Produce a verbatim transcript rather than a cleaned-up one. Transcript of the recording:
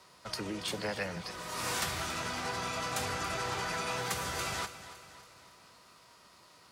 To reach a dead end.